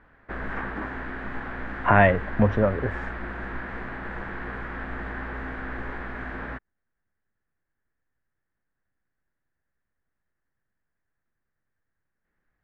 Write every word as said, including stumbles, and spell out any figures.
はい、もちろんです。